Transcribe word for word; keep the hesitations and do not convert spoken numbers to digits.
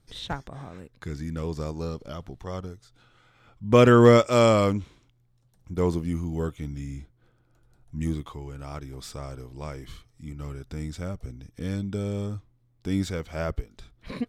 Shopaholic. Because he knows I love Apple products. But uh, uh, those of you who work in the musical and audio side of life, you know that things happen. And uh, things have happened.